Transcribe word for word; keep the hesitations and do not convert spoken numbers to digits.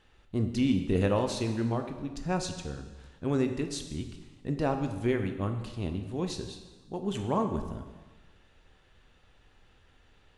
Indeed, they had all seemed remarkably taciturn, and when they did speak, endowed with very uncanny voices. What was wrong with them?